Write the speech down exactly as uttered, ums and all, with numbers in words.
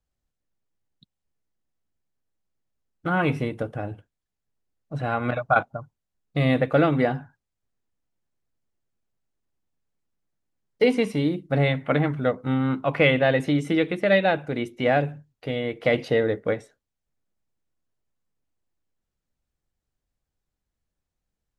Ay, sí, total. O sea, me lo pacto. Eh, de Colombia. Sí, sí, sí. Por por ejemplo, mm, ok, dale, sí, si yo quisiera ir a turistear, que, que hay chévere, pues.